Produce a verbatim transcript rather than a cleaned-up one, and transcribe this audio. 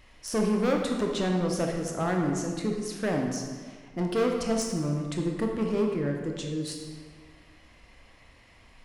So he wrote to the generals of his armies and to his friends, and gave testimony to the good behavior of the Jews